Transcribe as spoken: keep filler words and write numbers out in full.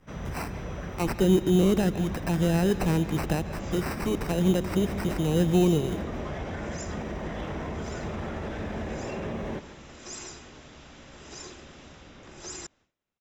Auf dem Mädergut-Areal plant die Stadt bis zu dreihundertfünfzig neue Wohnungen.